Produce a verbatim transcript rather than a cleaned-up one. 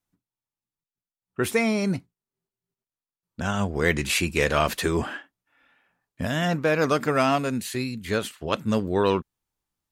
Christine! Now, where did she get off to? I'd better look around and see just what in the world